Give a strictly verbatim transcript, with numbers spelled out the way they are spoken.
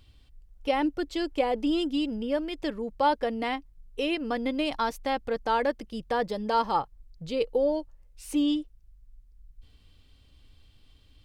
Camp च कैदियें गी नियमित रूपा कन्नै एह् मन्नने आस्तै प्रताड़त कीता जंदा हा जे ओह् सी.